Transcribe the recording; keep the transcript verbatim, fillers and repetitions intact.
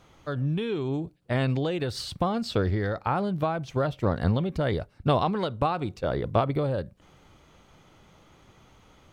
Our new and latest sponsor here, Island Vibes Restaurant. And let me tell you, no, I'm going to let Bobby tell you. Bobby, go ahead.